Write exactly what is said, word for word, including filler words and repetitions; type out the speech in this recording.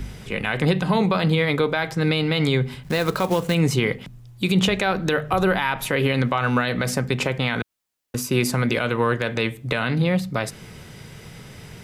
Here, now I can hit the home button here and go back to the main menu. They have a couple of things here. You can check out their other apps right here in the bottom right by simply checking out to see some of the other work that they've done here. By